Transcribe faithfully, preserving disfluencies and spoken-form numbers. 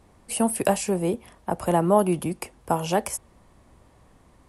La construction fut achevée, après la mort du duc, par Jacques